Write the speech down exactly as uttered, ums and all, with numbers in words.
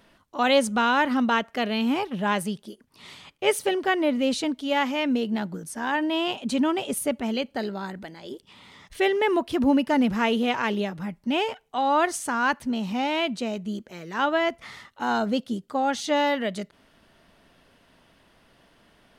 और इस बार हम बात कर रहे हैं राजी की। इस फिल्म का निर्देशन किया है मेघना गुलजार ने, जिन्होंने इससे पहले तलवार बनाई। फिल्म में मुख्य भूमिका निभाई है आलिया भट्ट ने और साथ में है जयदीप अहलावत, विकी कौशल, रजत